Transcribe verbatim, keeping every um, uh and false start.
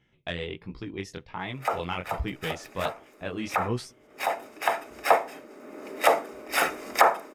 a complete waste of time. Well, not a complete waste, but at least most